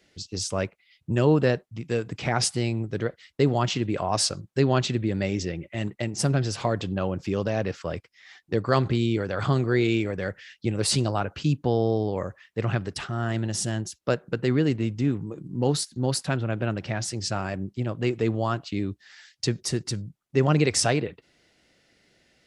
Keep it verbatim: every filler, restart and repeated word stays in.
is like, know that the, the, the casting, the direct, they want you to be awesome. They want you to be amazing. And, and sometimes it's hard to know and feel that if like they're grumpy or they're hungry or they're, you know, they're seeing a lot of people or they don't have the time in a sense, but, but they really, they do most, most times when I've been on the casting side, you know, they, they want you to, to, to, they want to get excited.